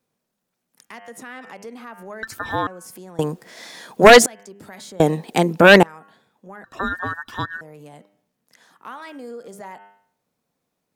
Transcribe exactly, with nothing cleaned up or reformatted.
At the time, I didn't have words for how I was feeling. Words like depression and burnout weren't there yet. All I knew is that